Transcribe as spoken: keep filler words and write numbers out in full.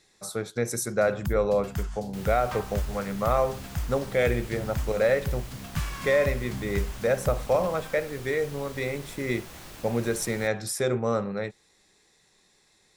suas necessidades biológicas como um gato ou como um animal, não querem viver na floresta, não querem viver dessa forma, mas querem viver num ambiente, vamos dizer assim, né, do ser humano, né?